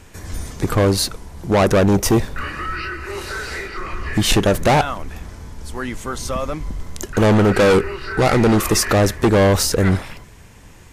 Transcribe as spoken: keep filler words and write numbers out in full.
Because why do I need to? He should have that. That's where you first saw them? And I'm gonna go right underneath this guy's big ass and